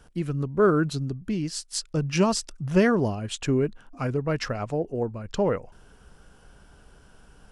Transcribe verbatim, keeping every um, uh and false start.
Even the birds and the beasts adjust their lives to it, either by travel or by toil.